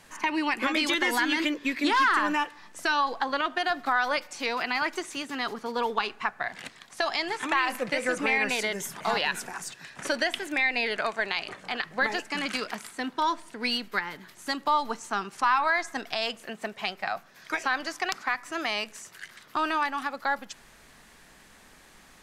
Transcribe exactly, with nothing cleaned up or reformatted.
Last time we went heavy with the lemon. You can, you can yeah. keep doing that. So a little bit of garlic too, and I like to season it with a little white pepper. So in this bag, this is marinated. This oh yeah. Faster. So this is marinated overnight, and we're right. just gonna do a simple three bread. Simple with some flour, some eggs, and some panko. Great. So I'm just gonna crack some eggs. Oh no, I don't have a garbage.